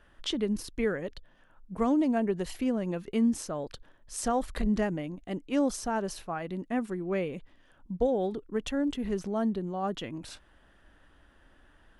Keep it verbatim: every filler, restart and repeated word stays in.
wretched in spirit, groaning under the feeling of insult, self-condemning, and ill-satisfied in every way, Bold returned to his London lodgings.